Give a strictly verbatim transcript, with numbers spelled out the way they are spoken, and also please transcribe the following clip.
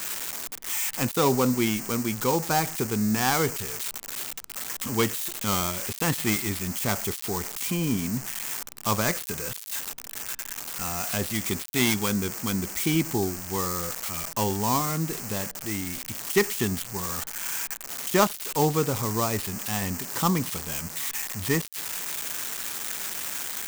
And so when we when we go back to the narrative, which uh, essentially is in chapter fourteen of Exodus, uh, as you can see, when the when the people were uh, alarmed that the Egyptians were just over the horizon and coming for them, this